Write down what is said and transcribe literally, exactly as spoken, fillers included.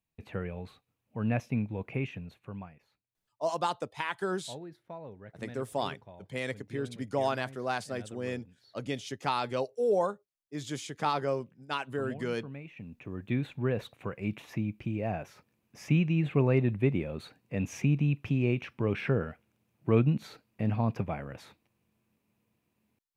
materials or nesting locations for mice. About the Packers, always follow I think they're fine. The panic appears to be gone after last night's win rodents. against Chicago, or is just Chicago not very For more good? Information to reduce risk for H C P S. See these related videos and C D P H brochure, Rodents and Hantavirus.